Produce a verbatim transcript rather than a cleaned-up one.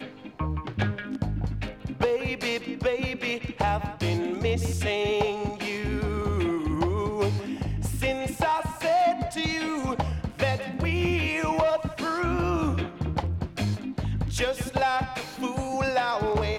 Baby, baby, have been missing you since I said to you that we were through. Just like a fool, I waited.